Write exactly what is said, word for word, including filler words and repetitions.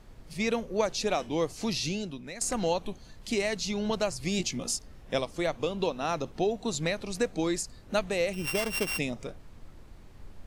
viram o atirador fugindo nessa moto que é de uma das vítimas. Ela foi abandonada poucos metros depois na B R zero setenta.